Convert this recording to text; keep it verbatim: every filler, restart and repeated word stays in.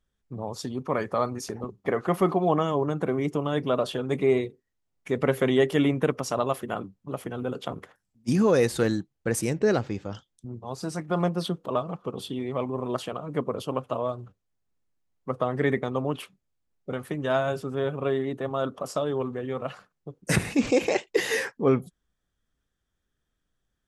No, sí, por ahí estaban diciendo, creo que fue como una, una entrevista, una declaración de que, que prefería que el Inter pasara a la final, la final de la Champions. Dijo eso el presidente de la FIFA. No sé exactamente sus palabras, pero sí dijo algo relacionado, que por eso lo estaban, lo estaban criticando mucho. Pero en fin, ya eso es reviví tema del pasado y volví a llorar. Vol-